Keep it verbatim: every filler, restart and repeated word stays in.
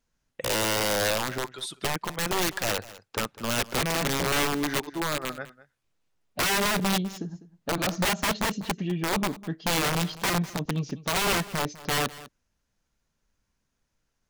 É, é um jogo que eu super recomendo aí, cara. Tanto não é tanto é o jogo do ano, né? É, eu vi isso. Eu gosto bastante desse tipo de jogo, porque a gente tem a missão principal, que é a história